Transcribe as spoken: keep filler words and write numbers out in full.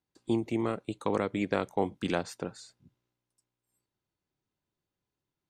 íntima y cobra vida con pilastras.